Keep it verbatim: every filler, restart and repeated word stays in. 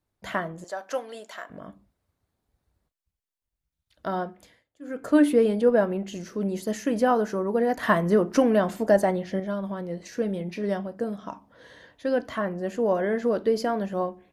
毯子叫重力毯吗？呃，就是科学研究表明指出，你是在睡觉的时候，如果这个毯子有重量覆盖在你身上的话，你的睡眠质量会更好。这个毯子是我认识我对象的时候，